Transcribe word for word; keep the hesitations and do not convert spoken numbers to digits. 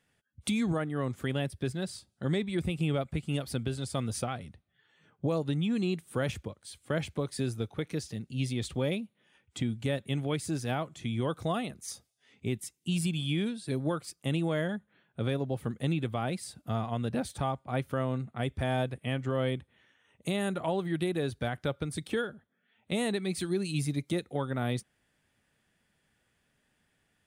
Do you run your own freelance business? Or maybe you're thinking about picking up some business on the side? Well, then you need FreshBooks. FreshBooks is the quickest and easiest way to get invoices out to your clients. It's easy to use. It works anywhere, available from any device uh, on the desktop, iPhone, iPad, Android, and all of your data is backed up and secure. And it makes it really easy to get organized.